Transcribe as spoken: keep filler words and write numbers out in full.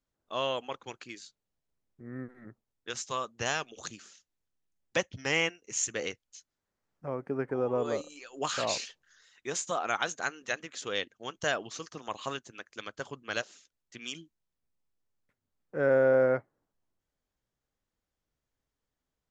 اه مارك ماركيز. امم. يا اسطى ده مخيف. باتمان السباقات. هو كده كده، لا لا. وي- صعب. وحش. يا اسطى انا عايز عندي عندك سؤال، هو انت وصلت لمرحله انك لما تاخد ملف تميل؟ أه.